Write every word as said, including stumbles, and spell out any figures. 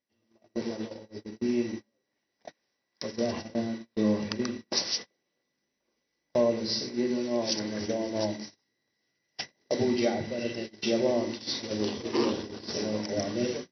العالمين وظاهرا ظاهرين قال سيدنا ومولانا أبو جعفر الجواد صلى الله عليه